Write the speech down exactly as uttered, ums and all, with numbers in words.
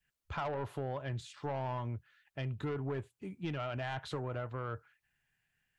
powerful and strong and good with, you know, an axe or whatever,